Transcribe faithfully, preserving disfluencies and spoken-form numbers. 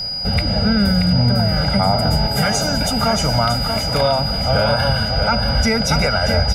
嗯，对啊。好，还是住高雄吗？对啊。啊，今天几点来的？